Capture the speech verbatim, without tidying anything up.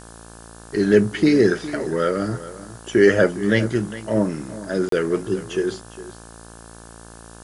It appears, however, to have lingered on as a religious